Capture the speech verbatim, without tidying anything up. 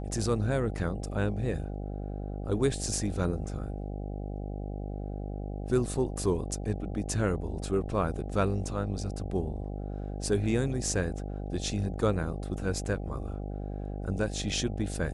It is on her account I am here. I wish to see Valentine." Villefort thought it would be terrible to reply that Valentine was at a ball, so he only said that she had gone out with her stepmother, and that she should be fed.